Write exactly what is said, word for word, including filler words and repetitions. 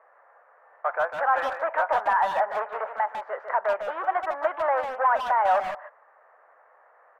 Okay. Can I just pick up on that and, and read you this message that's come in? Even as a middle-aged white male,